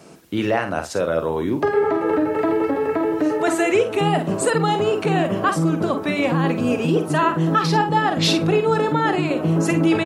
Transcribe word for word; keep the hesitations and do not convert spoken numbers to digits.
Ileana Sărăroiu, păsărică, sărmănică, ascult-o pe Arghirița, așadar și prin urmare sentiment